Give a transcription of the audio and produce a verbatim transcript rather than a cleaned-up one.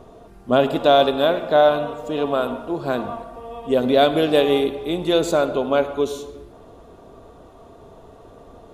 Mari kita dengarkan firman Tuhan yang diambil dari Injil Santo Markus